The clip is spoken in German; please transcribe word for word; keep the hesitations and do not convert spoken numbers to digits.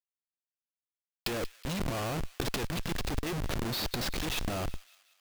Der Bhima ist der wichtigste Nebenfluss des Krishna.